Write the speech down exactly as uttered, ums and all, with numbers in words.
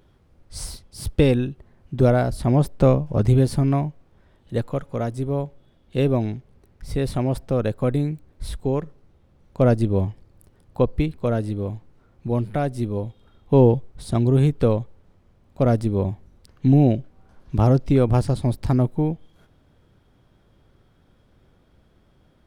Spell ଦ୍ୱାରା ସମସ୍ତ ଅଧିବେଶନ ରେକର୍ଡ଼ କରାଯିବ ଏବଂ ସେ ସମସ୍ତ ରେକର୍ଡ଼ିଂ ସ୍କୋର କରାଯିବ, କପି କରାଯିବ, ବଣ୍ଟାଯିବ ଓ ସଂଗୃହୀତ କରାଯିବ। ମୁଁ ଭାରତୀୟ ଭାଷା ସଂସ୍ଥାନକୁ